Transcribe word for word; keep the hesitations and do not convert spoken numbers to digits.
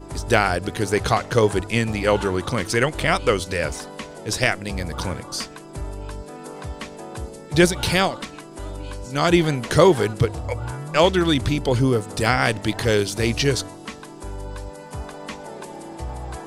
died because they caught COVID in the elderly clinics. They don't count those deaths as happening in the clinics. It doesn't count, not even COVID, but elderly people who have died because they just